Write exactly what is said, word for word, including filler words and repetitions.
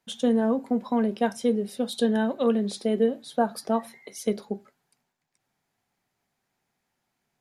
Fürstenau comprend les quartiers de Fürstenau, Hohensteede, Schwarsdorf et ses troupes.